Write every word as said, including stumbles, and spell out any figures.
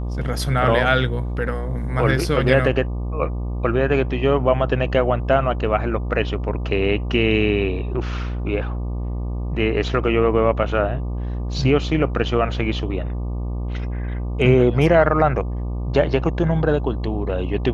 Es razonable Pero algo, pero más de olvi- eso yo olvídate no. que, olvídate que tú y yo vamos a tener que aguantarnos a que bajen los precios, porque es que, uff, viejo, de- eso es lo que yo veo que va a pasar, ¿eh? Sí o sí los precios van a seguir subiendo. Eh, Vaya. Mira, Rolando, ya, ya que tú eres un hombre de cultura y yo estoy